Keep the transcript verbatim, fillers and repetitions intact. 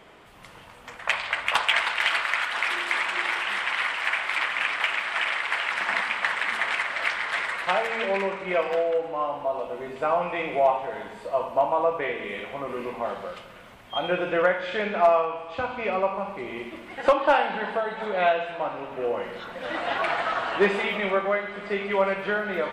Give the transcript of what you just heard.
Hai olotia o Mamala, the resounding waters of Mamala Bay in Honolulu Harbor, under the direction of Chucky Alapaki, sometimes referred to as Manu Boy. This evening we're going to take you on a journey of